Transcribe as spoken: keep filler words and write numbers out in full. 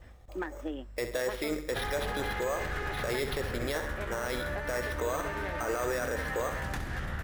Eta ezin eskastuzkoa, saihetxezina, nahitaezkoa, halabeharrezkoa.